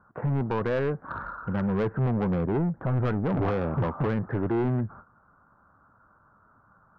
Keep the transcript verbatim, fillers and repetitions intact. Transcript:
케니 버렐, 그 다음에 웨스 몽고메리. 전설이죠? 예, 뭐, 그랜트 그린.